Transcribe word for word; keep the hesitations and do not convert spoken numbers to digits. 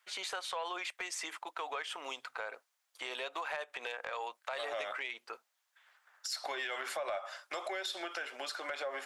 artista solo específico que eu gosto muito, cara. Que ele é do rap, né? É o Tyler, uhum. The Creator. Já ouvi falar. Não conheço muitas músicas, mas já ouvi